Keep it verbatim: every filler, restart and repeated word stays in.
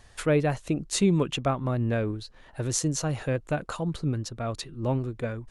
Afraid I think too much about my nose, ever since I heard that compliment about it long ago.